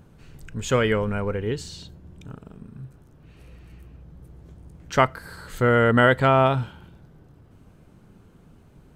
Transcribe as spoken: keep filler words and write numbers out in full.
I'm sure you all know what it is. Um, Truck for America.